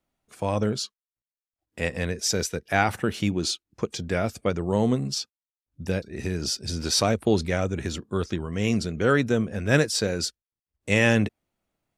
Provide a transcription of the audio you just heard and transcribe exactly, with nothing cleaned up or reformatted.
fathers. And, and it says that after he was put to death by the Romans, that his, his disciples gathered his earthly remains and buried them. And then it says, and